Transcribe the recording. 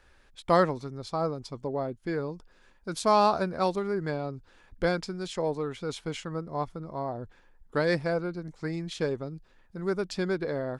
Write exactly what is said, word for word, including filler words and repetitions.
startled in the silence of the wide field, and saw an elderly man, bent in the shoulders as fishermen often are, grey-headed and clean-shaven, and with a timid air,